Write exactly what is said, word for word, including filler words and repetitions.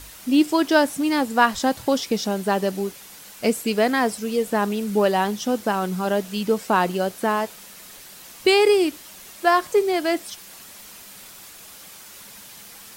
لیف و جاسمین از وحشت خشکشان زده بود. استیون از روی زمین بلند شد و آنها را دید و فریاد زد: برید! وقتی نوشت